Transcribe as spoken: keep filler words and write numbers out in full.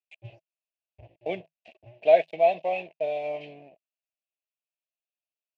Und gleich zum Anfang, ähm